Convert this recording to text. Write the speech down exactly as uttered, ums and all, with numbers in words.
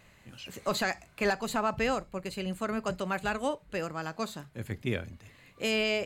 No sé. O sea, que la cosa va peor, porque si el informe cuanto más largo, peor va la cosa. Efectivamente. Eh,